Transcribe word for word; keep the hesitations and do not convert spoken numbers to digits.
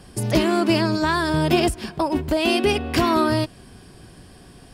Still being loudest, oh baby, call it.